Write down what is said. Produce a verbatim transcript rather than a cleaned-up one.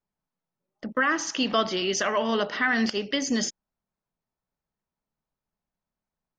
The Brasky bodies are all apparently business